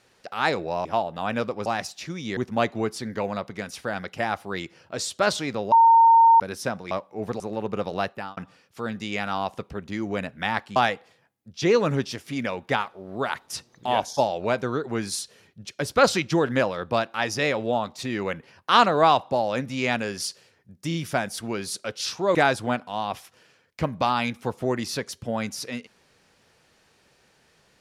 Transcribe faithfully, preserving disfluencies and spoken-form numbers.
Iowa Hall. Now, I know that was the last two years with Mike Woodson going up against Fran McCaffrey, especially the at Assembly uh, over a little bit of a letdown for Indiana off the Purdue win at Mackey. But Jalen Hood-Schifino got wrecked yes. off ball, whether it was especially Jordan Miller, but Isaiah Wong too. And on or off ball, Indiana's defense was atrocious. Guys went off combined for forty-six points. And